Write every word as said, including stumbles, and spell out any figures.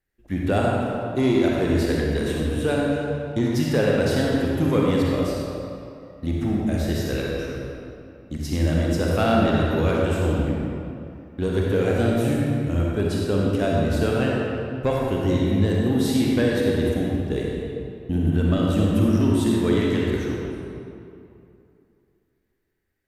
Plus tard, et après les salutations d'usage, il dit à la patiente que tout va bien se passer. L'époux assiste à la bouche. Il tient la main de sa femme et l'encourage de son mieux. Le docteur attendu, un petit homme calme et serein, porte des lunettes aussi épaisses que des faux bouteilles. Nous nous demandions toujours s'il voyait quelque chose.